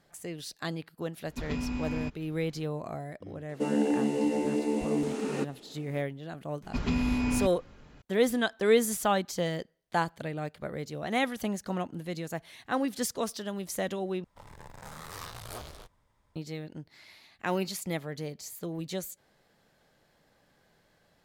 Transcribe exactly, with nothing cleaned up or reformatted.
suit and you could go unfiltered, whether it be radio or whatever, and you didn't have to put on makeup, you didn't have to do your hair, and you didn't have to all that. So there is a there is a side to that that I like about radio, and everything is coming up in the videos. I, and we've discussed it, and we've said, oh, we do it, and and we just never did. So we just